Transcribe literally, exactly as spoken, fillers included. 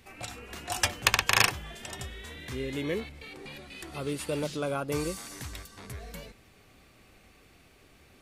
ये एलिमेंट, अभी इसका नट लगा देंगे।